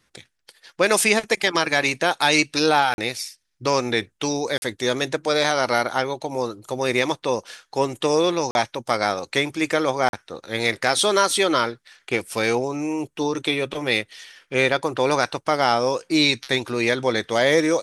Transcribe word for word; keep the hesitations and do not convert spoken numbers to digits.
Bueno, fíjate que Margarita, hay planes donde tú efectivamente puedes agarrar algo como, como diríamos todo, con todos los gastos pagados. ¿Qué implican los gastos? En el caso nacional, que fue un tour que yo tomé, era con todos los gastos pagados y te incluía el boleto aéreo